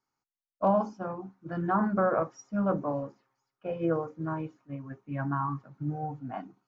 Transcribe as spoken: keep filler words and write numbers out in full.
Also, the number of syllables scales nicely with the amount of movement.